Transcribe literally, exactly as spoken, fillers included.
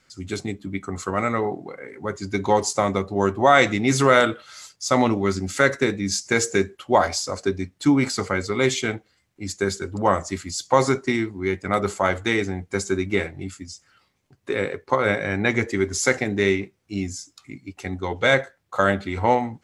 So we just need to be confirmed. I don't know what is the gold standard worldwide. In Israel, someone who was infected is tested twice. After the two weeks of isolation, he's tested once. If he's positive, we wait another five days and tested again. If he's uh, negative at the second day, he's, he can go back, currently home,